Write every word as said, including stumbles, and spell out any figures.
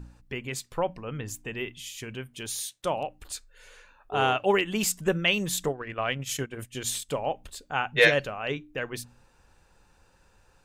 biggest problem is that it should have just stopped. Uh, or at least the main storyline should have just stopped at yeah. Jedi. There was